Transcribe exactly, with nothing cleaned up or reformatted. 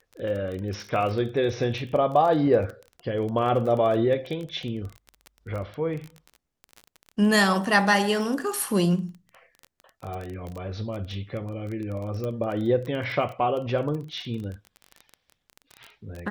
É, e nesse caso é interessante ir para a Bahia, que aí o mar da Bahia é quentinho. Já foi? Não, pra Bahia eu nunca fui. Aí, ó, mais uma dica maravilhosa. Bahia tem a Chapada Diamantina, né?